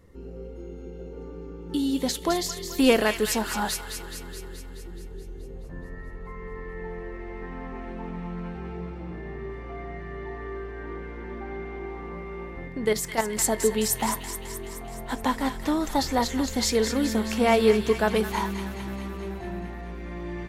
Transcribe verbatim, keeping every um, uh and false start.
Y después cierra tus ojos. Descansa tu vista. Apaga todas las luces y el ruido que hay en tu cabeza.